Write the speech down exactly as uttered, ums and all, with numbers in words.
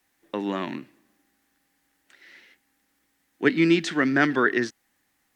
alone. What you need to remember is